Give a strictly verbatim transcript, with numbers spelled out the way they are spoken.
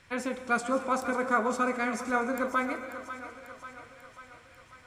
Class twelfth pass कर रखा है वो सारे कैंडिडेट्स के लिए आवेदन कर पाएंगे।